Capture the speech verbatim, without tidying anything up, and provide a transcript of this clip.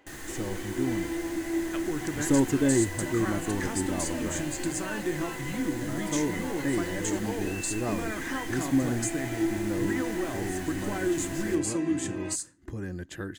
So I'm doing it. So today I gave my daughter three dollars back. Designed to help you I told her, hey, I didn't give her three dollars. This money, you know, real wealth requires real solutions. Put in the church